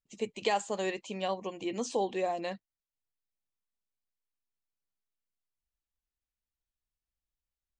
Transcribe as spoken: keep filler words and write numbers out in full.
teklif etti, gel sana öğreteyim yavrum diye. Nasıl oldu yani?